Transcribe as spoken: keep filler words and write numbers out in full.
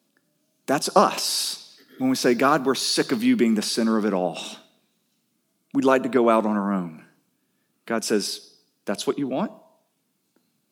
That's us when we say, God, we're sick of you being the center of it all. We'd like to go out on our own. God says, that's what you want?